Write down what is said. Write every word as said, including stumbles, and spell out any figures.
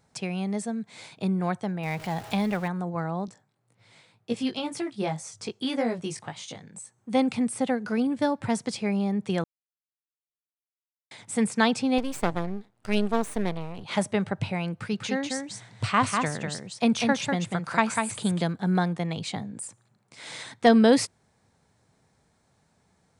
Tarianism in North America and around the world? If you answered yes to either of these questions, then consider Greenville Presbyterian Theological. Since nineteen eighty-seven, Greenville Seminary has been preparing preachers, preachers pastors, pastors, and churchmen, and churchmen for Christ's, Christ's kingdom among the nations. Though most